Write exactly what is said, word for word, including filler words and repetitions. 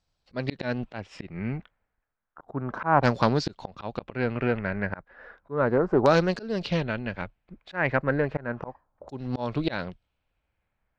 มันคือการตัดสินคุณค่าทางความรู้สึกของเขากับเรื่องเรื่องนั้นนะครับคุณอาจจะรู้สึกว่ามันก็เรื่องแค่นั้นนะครับใช่ครับมันเรื่องแค่นั้นเพราะคุณมองทุกอย่าง